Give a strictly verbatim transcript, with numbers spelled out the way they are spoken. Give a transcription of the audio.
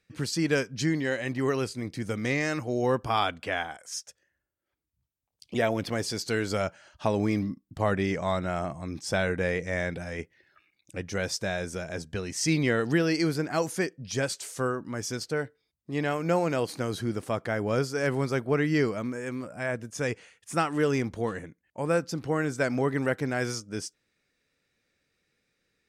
Precita Junior, and you are listening to the Man Whore Podcast. Yeah, I went to my sister's uh, Halloween party on uh, on Saturday, and I I dressed as uh, as Billy Senior Really, it was an outfit just for my sister. You know, no one else knows who the fuck I was. Everyone's like, "What are you?" I'm, I'm, I had to say it's not really important. All that's important is that Morgan recognizes this